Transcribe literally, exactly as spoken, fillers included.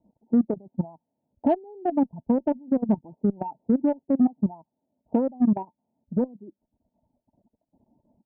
ついてですが、今年度のサポート事業の募集は終了していますが、相談は常時